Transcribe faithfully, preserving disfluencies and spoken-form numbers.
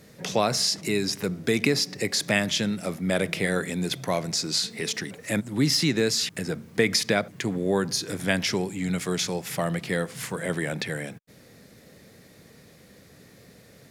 Plus is the biggest expansion of Medicare in this province's history. And we see this as a big step towards eventual universal pharmacare for every Ontarian.